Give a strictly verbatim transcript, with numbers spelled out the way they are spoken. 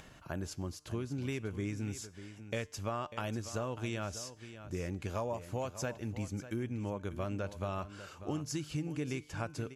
eines monströsen Lebewesens, etwa eines Sauriers, der in grauer Vorzeit in diesem öden Moor gewandert war und sich hingelegt hatte,